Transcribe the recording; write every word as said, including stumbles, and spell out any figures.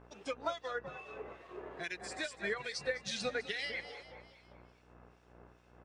delivered, and it's still the early stages of the game.